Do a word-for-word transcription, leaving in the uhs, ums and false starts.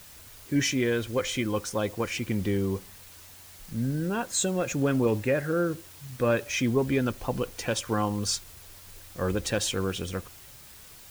who she is, what she looks like, what she can do. Not so much when we'll get her, but she will be in the public test realms, or the test servers as they're